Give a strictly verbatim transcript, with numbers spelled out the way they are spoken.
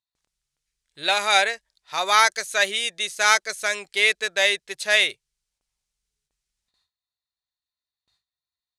लहर हवाक सही दिशाक संकेत दैत छै।